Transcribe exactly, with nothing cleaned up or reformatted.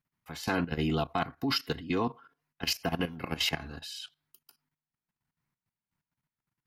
façana i la part posterior estan enreixades.